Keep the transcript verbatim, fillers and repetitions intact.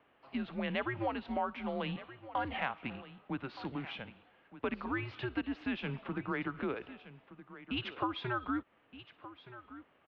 is when everyone is marginally unhappy with a solution, but agrees to the decision for the greater good. Each person or group, each person or group